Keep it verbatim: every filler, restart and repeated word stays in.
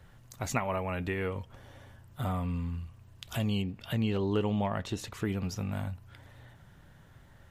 That's not what I want to do. Um, I need I need a little more artistic freedoms than that.